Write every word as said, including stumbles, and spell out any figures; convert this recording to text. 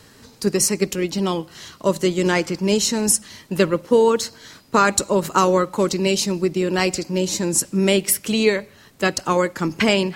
to the Secretary General of the United Nations. The report, part of our coordination with the United Nations, makes clear that our campaign